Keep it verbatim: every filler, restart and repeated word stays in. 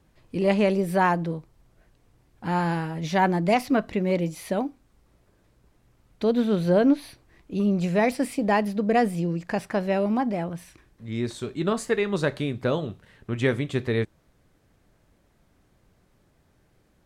Ele é realizado ah, já na décima primeira edição, todos os anos, em diversas cidades do Brasil, e Cascavel é uma delas. Isso. E nós teremos aqui, então, no dia vinte e três